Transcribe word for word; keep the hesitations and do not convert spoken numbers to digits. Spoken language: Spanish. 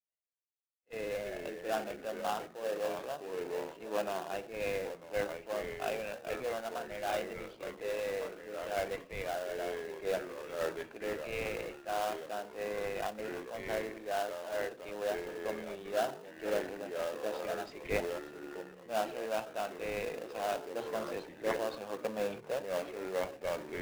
eh, el pegamento más poderosa, y bueno, hay que ver, hay una, hay que ver una manera inteligente de lograr despegar, ¿verdad? Así que creo que está bastante a mi responsabilidad saber qué voy a hacer con mi vida durante esta situación, así que me va a servir bastante, o sea, los consejos, los consejos que me diste. Me va a servir bastante.